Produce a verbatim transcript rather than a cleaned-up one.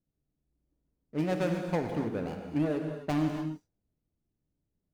应该算是凑数的啦，因为当